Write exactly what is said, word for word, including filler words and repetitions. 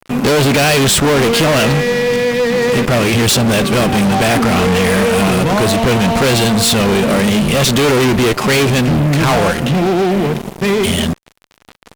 There was a guy who swore to kill him. You probably hear some of that developing in the background there, uh, because he put him in prison, so or he has to do it or he would be a craven coward. And